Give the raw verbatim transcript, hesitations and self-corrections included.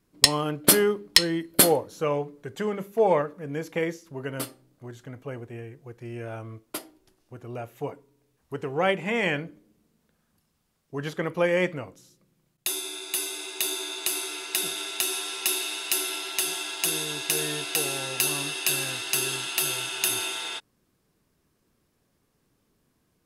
One, two, three, four. So the two and the four, in this case, we're gonna we're just gonna play with the with the um, with the left foot. With the right hand, we're just gonna play eighth notes. Two, three, four, one, and two, three, four.